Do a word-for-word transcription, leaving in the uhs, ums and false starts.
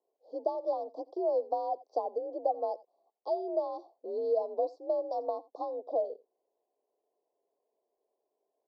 ꯍꯤꯗꯥꯛ ꯂꯥꯡꯊꯛꯀꯤ ꯑꯣꯏꯕ ꯆꯥꯗꯤꯡꯒꯤꯗꯃꯛ ꯑꯩꯅ ꯔꯤꯑꯦꯝꯕꯔꯁꯃꯦꯟ ꯑꯃ ꯐꯪꯈ꯭ꯔꯦ꯫